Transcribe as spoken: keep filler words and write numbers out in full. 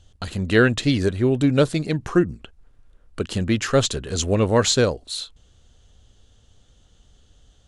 I can guarantee that he will do nothing imprudent, but can be trusted as one of ourselves.